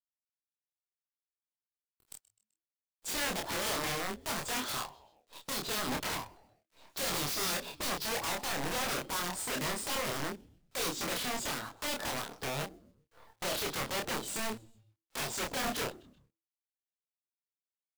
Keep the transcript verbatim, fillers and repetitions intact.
亲爱的朋友们，大家好，一天一看，这里是荔枝 F M 幺六八四零三零，贝西的天下播客朗读，我是主播贝西，感谢关注。